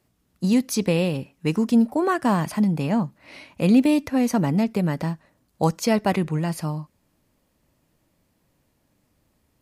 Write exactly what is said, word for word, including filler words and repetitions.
이웃집에 외국인 꼬마가 사는데요. 엘리베이터에서 만날 때마다 어찌할 바를 몰라서